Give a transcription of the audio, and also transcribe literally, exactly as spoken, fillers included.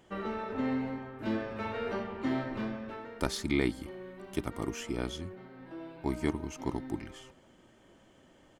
Τα συλλέγει και τα παρουσιάζει ο Γιώργος Κοροπούλης.